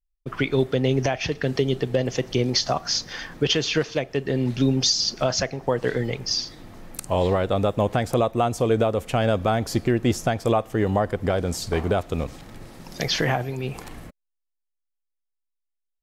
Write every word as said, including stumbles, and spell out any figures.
reopening, that should continue to benefit gaming stocks, which is reflected in Bloom's uh, second quarter earnings. All right. On that note, thanks a lot, Lance Soledad of China Bank Securities. Thanks a lot for your market guidance today. Good afternoon. Thanks for having me.